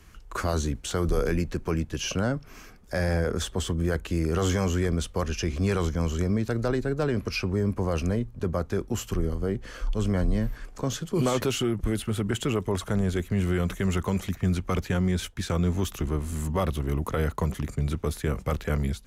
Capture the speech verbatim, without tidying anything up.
quasi pseudoelity polityczne, e, sposób w jaki rozwiązujemy spory, czy ich nie rozwiązujemy i tak dalej, i tak dalej. My potrzebujemy poważnej debaty ustrojowej o zmianie konstytucji. No ale też powiedzmy sobie szczerze, Polska nie jest jakimś wyjątkiem, że konflikt między partiami jest wpisany w ustrój. W, w bardzo wielu krajach konflikt między partiami jest